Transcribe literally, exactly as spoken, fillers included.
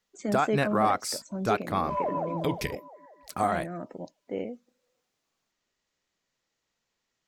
dot net rocks dot com. OK。All right。